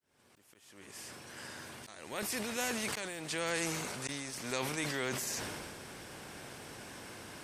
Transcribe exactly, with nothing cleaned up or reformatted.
the fisheries. And once you do that, you can enjoy these lovely growths